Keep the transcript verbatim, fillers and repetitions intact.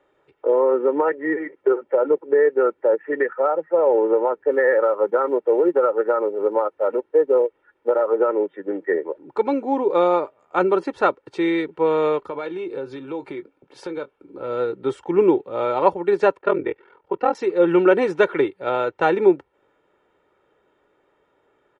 او زماګي تعلق دی د تحصیل خار سره او زما کله راغجانو ته وای د راغجانو زما تعلق دی د راغجانو اوسیدونکو کوم ګورو انورسیب صاحب چې په قبایلی ضلعو کې څنګه د سکولونو هغه خو ډیر زیات کم دي خو تاسو لومړنۍ زده کړې تعلیم